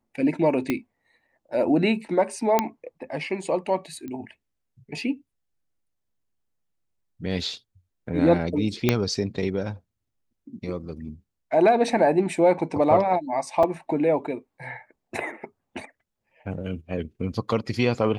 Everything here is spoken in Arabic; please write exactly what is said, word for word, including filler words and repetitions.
فليك مرتين. آه، وليك ماكسيمم عشرين سؤال تقعد تسأله لي. ماشي. ماشي. يلا. انا جديد فيها، بس انت ايه بقى؟ يلا بينا. آه، لا يا باشا، انا قديم شويه، كنت فكرت. بلعبها مع اصحابي في الكليه وكده. تمام، حلو. أنا فكرت فيها. طب